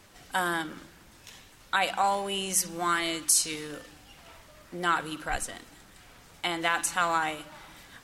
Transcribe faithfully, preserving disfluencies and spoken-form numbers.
Um, I always wanted to not be present. And that's how I